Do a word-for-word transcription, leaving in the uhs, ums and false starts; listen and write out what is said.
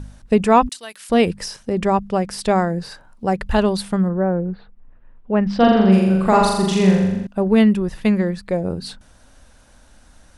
They dropped like flakes, they dropped like stars, like petals from a rose, when suddenly across the June a wind with fingers goes.